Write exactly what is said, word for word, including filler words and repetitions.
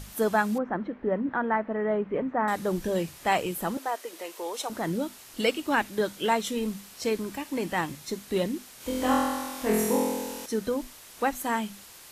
Giờ vàng mua sắm trực tuyến Online Friday diễn ra đồng thời tại sáu mươi ba tỉnh, thành phố trong cả nước. Lễ kích hoạt được livestream trên các nền tảng trực tuyến TikTok, Facebook, YouTube, website.